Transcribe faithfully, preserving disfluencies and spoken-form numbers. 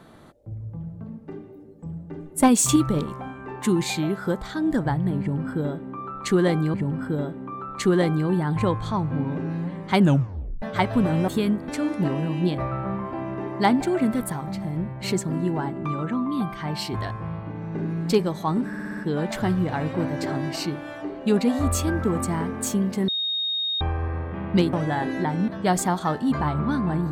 在西北，主食和汤的完美融合，除了牛融合，除了牛羊肉泡馍，还能还不能添粥牛肉面。兰州人的早晨是从一碗牛肉面开始的。这个黄河穿越而过的城市，有着一千多家清真。每到了兰，要消耗一百万碗以